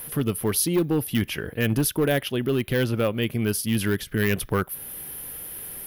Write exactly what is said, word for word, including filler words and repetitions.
for the foreseeable future, and Discord actually really cares about making this user experience work